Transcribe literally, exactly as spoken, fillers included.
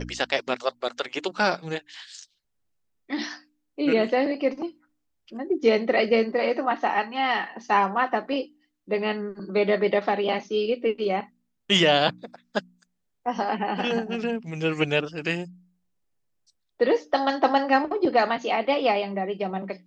bisa kayak barter-barter gitu Kak. Iya, saya pikirnya nanti jentrek-jentrek itu masakannya sama tapi dengan beda-beda variasi gitu ya. Iya, bener-bener deh. Terus teman-teman kamu juga masih ada ya yang dari zaman kecil?